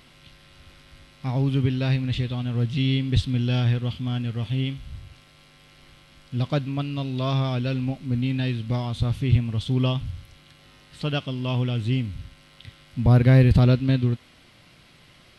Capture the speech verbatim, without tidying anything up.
अऊज़ु बिल्लाहि मिनश्शैतानिर रजीम बिस्मिल्लाहिर रहमानिर रहीम लक़द मन्नल्लाहु अलल मुअमिनीना इज़ बअसा फ़ीहिम रसूला सदक़ल्लाहुल अज़ीम। बारगाह रिसालत में